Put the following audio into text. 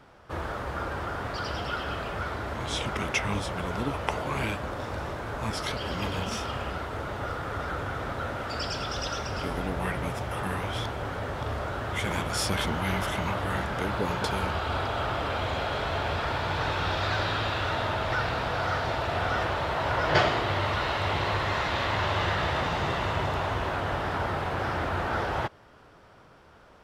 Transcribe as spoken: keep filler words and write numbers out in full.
Subway trails have been a little quiet last couple of minutes. I'm a little worried about the crows. Should have had a second wave come over, a big one too.